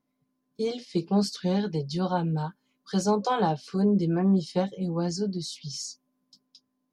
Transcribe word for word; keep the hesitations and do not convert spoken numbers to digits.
Il fait construire des dioramas présentant la faune des mammifères et oiseaux de Suisse.